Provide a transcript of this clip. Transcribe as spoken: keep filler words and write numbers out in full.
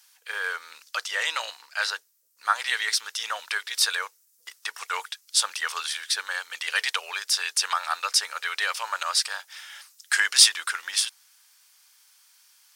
Øhm, og de er enormt, altså mange af de her virksomheder, de er enormt dygtige til at lave det produkt, som de har fået succes med, men de er rigtig dårlige til, til mange andre ting, og det er jo derfor, man også skal købe sit økonomisystem.